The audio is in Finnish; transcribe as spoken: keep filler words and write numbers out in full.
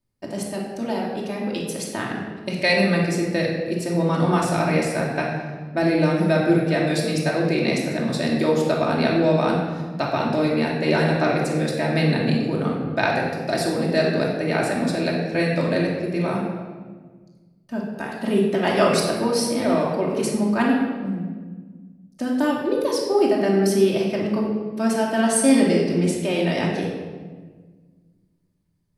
Ja tästä tulee ikään kuin itsestään. Ehkä enemmänkin sitten itse huomaan omassa arjessa, että välillä on hyvä pyrkiä myös niistä rutiineista semmoiseen joustavaan ja luovaan tapaan toimia, että ei aina tarvitse myöskään mennä niin kuin on päätetty tai suunniteltu, että jää semmoiselle rentoudellekin tilaa. Totta, riittävä joustavuus siellä Joo. kulkisi mukana. Mm. Tota, mitäs muita tämmöisiä ehkä niin voisi ajatella selviytymiskeinojakin